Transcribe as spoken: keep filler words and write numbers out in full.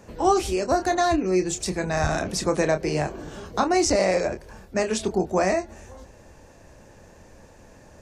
Όχι, εγώ έκανα άλλου είδους ψυχανα... ψυχοθεραπεία. Άμα είσαι μέλος του Κουκουέ,